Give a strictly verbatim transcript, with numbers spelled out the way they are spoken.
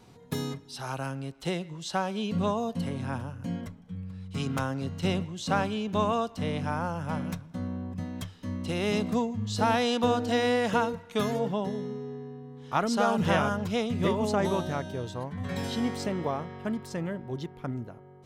사랑의 태구 사이버 대학, 희망의 태구 사이버 대학, 태구 사이버 대학교. 아름다운 대학 태구 사이버 대학교에서 신입생과 편입생을 모집합니다.